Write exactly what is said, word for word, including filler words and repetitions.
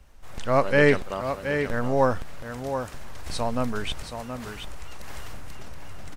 Up oh, eight, up oh, eight, they're in war, they're in war. It's all numbers, it's all numbers.